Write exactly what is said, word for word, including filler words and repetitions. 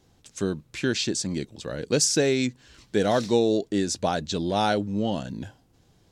for pure shits and giggles, right? Let's say that our goal is by July first